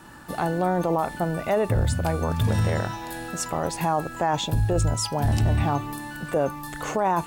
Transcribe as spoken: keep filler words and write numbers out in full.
I learned a lot from the editors that I worked with there as far as how the fashion business went and how the craft